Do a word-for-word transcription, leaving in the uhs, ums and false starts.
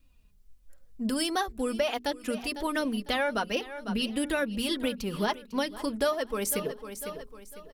দুই মাহ পূৰ্বে এটা ত্ৰুটিপূৰ্ণ মিটাৰৰ বাবে বিদ্যুৎৰ বিল বৃদ্ধি হোৱাত মই ক্ষুব্ধ হৈ পৰিছিলোঁ।